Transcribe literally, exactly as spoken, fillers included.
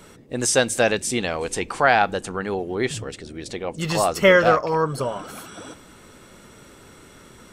In the sense that it's, you know, it's a crab that's a renewable resource because we just take it off the claws. You just tear their arms off.